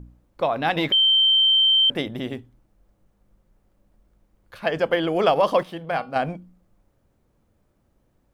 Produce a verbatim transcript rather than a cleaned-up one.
ก่อนหน้านี้ก็ปกติดีใครจะไปรู้หรอว่าเขาคิดแบบนั้น